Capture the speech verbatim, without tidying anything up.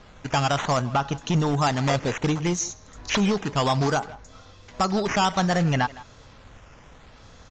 ang rason bakit kinuha ng Memphis Grizzlies, Suyuki Kawamura. Pag-uusapan na rin nga na